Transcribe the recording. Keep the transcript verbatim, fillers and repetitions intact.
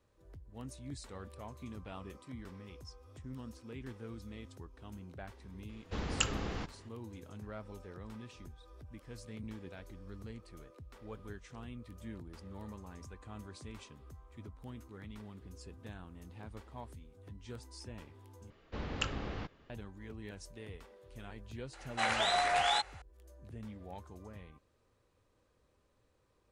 Once you start talking about it to your mates, two months later those mates were coming back to me and started to slowly unravel their own issues, because they knew that I could relate to it. What we're trying to do is normalize the conversation, to the point where anyone can sit down and have a coffee and just say, "Had a really ass day, can I just tell you about it?" Then you walk away.